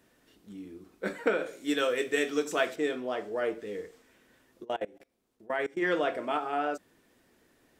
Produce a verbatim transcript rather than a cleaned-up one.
you. You know, it that looks like him, like right there. Like right here, like in my eyes,